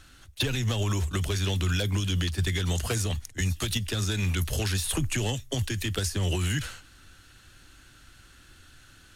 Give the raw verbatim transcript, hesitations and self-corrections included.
Pierre-Yves Marolleau, le président de l'Agglo de B, était également présent. Une petite quinzaine de projets structurants ont été passés en revue.